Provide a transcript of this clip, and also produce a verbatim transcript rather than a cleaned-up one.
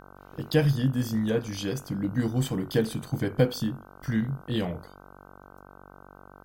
Et Carrier désigna du geste le bureau sur lequel se trouvaient papier, plume et encre.